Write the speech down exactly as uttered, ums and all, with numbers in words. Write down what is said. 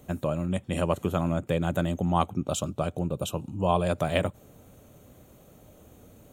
kommentoinut, niin, niin he ovat kyllä sanoneet, että ei näitä niin kuin maakuntatason tai kuntatason vaaleja tai ehdokkaita